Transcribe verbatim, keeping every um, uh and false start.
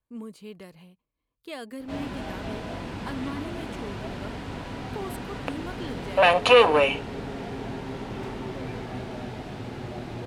مجھے ڈر ہے کہ اگر میں کتابیں الماری میں چھوڑ دوں گا تو اس کو دیمک لگ جائے گا۔